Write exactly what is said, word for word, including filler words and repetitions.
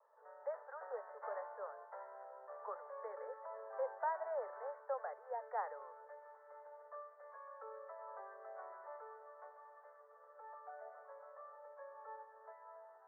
dé fruto en su corazón. Con ustedes, el Padre Ernesto María Caro.